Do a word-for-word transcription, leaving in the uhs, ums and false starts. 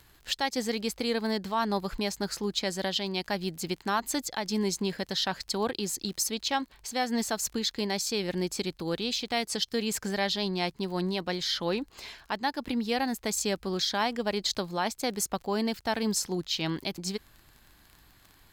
В штате зарегистрированы два новых местных случая заражения ковид девятнадцать. Один из них – это шахтер из Ипсвича, связанный со вспышкой на северной территории. Считается, что риск заражения от него небольшой. Однако премьер Анастасия Полушай говорит, что власти обеспокоены вторым случаем. Это